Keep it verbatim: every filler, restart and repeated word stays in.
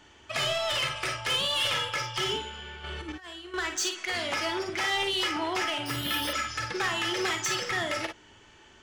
by माझी करंगळी मोडली, by माझी कर